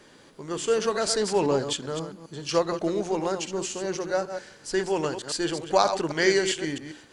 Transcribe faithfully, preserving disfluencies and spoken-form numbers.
O meu sonho é jogar sem volante, né? A gente joga com um volante, o meu sonho é jogar sem volante, que sejam quatro meias que